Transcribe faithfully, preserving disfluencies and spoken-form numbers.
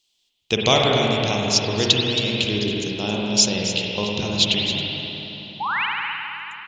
The Barbicane Palace originally included the Nile Mosaic of Palestrina.